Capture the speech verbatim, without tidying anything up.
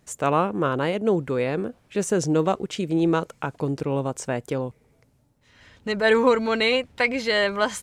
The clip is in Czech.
Stala má najednou dojem, že se znova učí vnímat a kontrolovat své tělo. Neberu hormony, takže vlastně